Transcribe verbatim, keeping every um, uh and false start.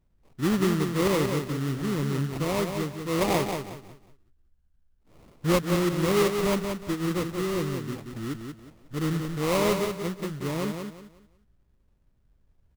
leaving the doors of the museum in charge of Ferrari, who had made no attempt to interfere in the dispute, but implored Uncle John